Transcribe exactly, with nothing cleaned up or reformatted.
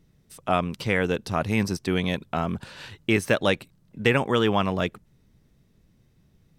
um, care that Todd Haynes is doing it um, is that like they don't really want to like